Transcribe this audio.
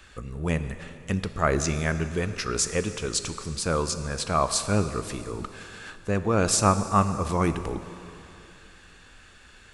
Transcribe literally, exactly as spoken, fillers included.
When enterprising and adventurous editors took themselves and their staffs further afield, there were some unavoidable